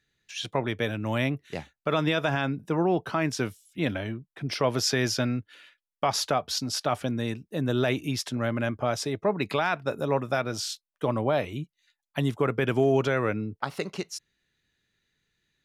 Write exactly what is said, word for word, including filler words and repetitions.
which has probably been annoying. Yeah. But on the other hand, there were all kinds of, you know, controversies and bust-ups and stuff in the in the late Eastern Roman Empire. So you're probably glad that a lot of that has gone away and you've got a bit of order. And I think it's